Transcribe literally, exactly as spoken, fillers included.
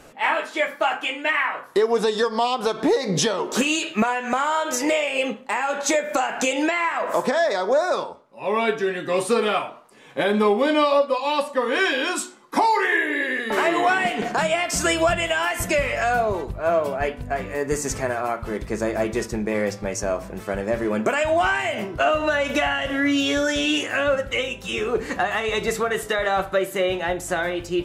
Out your fucking mouth! It was a your mom's a pig joke. Keep my mom's name out your fucking mouth! Okay, I will. All right, Junior, go sit down. And the winner of the Oscar is Cody! I won! I actually won an Oscar! Oh, oh, I, I uh, this is kind of awkward because I, I just embarrassed myself in front of everyone, but I won! Oh my god, really? Oh, thank you. I, I just want to start off by saying I'm sorry, teacher.